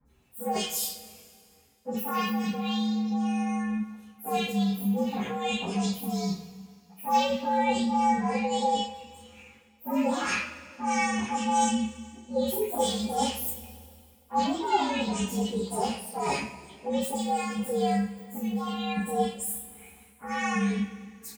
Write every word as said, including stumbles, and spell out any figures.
Switch. Plug the radio. Searching for electricity. Play for radio. So yeah, um, and then here's some safety tips. I think I already mentioned these tips, but we're sticking on to some general tips. Um,